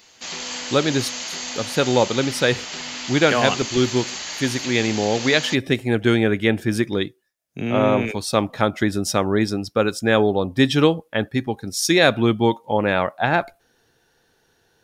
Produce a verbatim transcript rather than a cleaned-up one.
let me just, I've said a lot, but let me say, we don't Go have on. the Blue Book physically anymore. We actually are thinking of doing it again physically mm. um, for some countries and some reasons, but it's now all on digital, and people can see our Blue Book on our app.